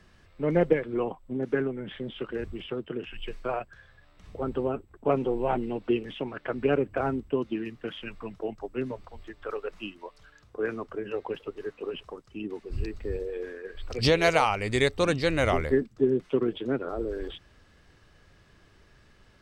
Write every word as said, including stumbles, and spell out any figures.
non è bello, non è bello nel senso che di solito le società quando, va, quando vanno bene, insomma, cambiare tanto diventa sempre un po' un problema, un punto interrogativo. Poi hanno preso questo direttore sportivo così che è generale, direttore generale. Direttore generale